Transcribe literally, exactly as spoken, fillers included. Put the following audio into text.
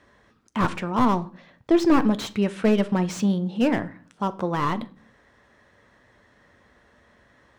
After all, there's not much to be afraid of my seeing here, thought the lad.